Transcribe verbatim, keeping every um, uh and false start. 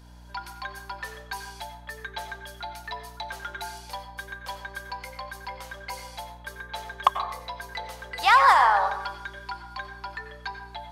Yellow.